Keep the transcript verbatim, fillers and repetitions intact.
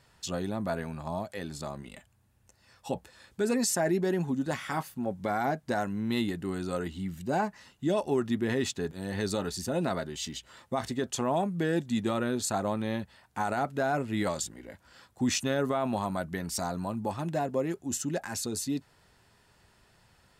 اسرائیل هم برای اونها الزامیه. خب بذارین سریع بریم حدود هفت ماه بعد در می دو هزار و هفده یا اردیبهشت هزار و سیصد و نود و شش وقتی که ترامپ به دیدار سران عرب در ریاض میره. کوشنر و محمد بن سلمان با هم درباره اصول اساسی